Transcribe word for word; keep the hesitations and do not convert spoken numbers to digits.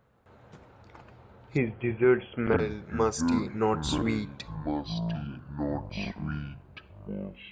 His dessert smelled musty, not sweet.